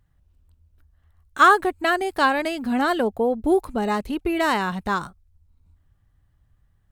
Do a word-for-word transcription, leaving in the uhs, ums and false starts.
આ ઘટનાને કારણે ઘણા લોકો ભૂખમરાથી પીડાયા હતા.